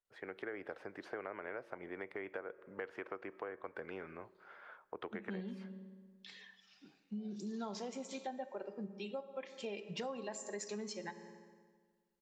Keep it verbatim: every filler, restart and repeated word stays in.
si uno quiere evitar sentirse de unas maneras, también tiene que evitar ver cierto tipo de contenido, ¿no? ¿O tú qué uh-huh. crees? No sé si estoy tan de acuerdo contigo porque yo vi las tres que mencionas